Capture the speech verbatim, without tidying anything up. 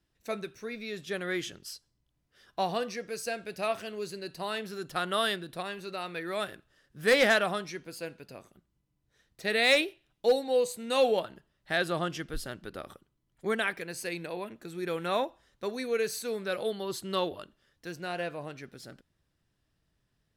from the previous generations. one hundred percent bitachon was in the times of the Tanaim, the times of the Amoraim. They had one hundred percent bitachon. Today, almost no one has one hundred percent bitachon. We're not going to say no one because we don't know, but we would assume that almost no one does not have one hundred percent.